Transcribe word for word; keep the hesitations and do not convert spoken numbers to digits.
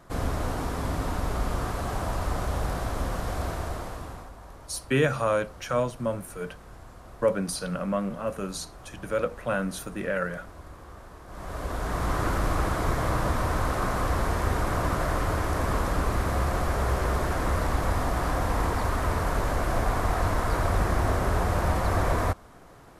Speer hired Charles Mumford Robinson, among others, to develop plans for the area.